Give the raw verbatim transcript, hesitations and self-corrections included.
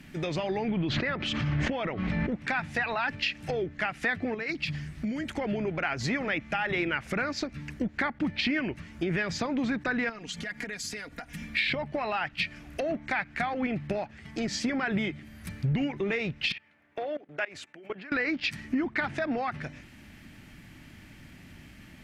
Ao longo dos tempos foram o café latte ou café com leite, muito comum no Brasil, na Itália e na França, o cappuccino, invenção dos italianos, que acrescenta chocolate ou cacau em pó em cima ali do leite ou da espuma de leite, e o café moca,